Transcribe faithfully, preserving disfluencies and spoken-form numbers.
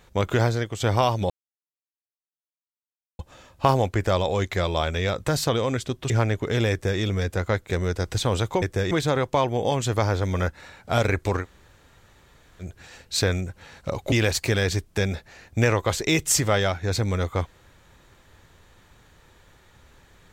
vaan kyllähän se, niin kuin se hahmo, hahmon pitää olla oikeanlainen. Ja tässä oli onnistuttu ihan niin kuin eleitä ja ilmeitä ja kaikkea myötä, että se on se komisario Palmu on se vähän semmoinen ärripuri. Sen kiileskelee sitten nerokas etsivä ja, ja semmoinen, joka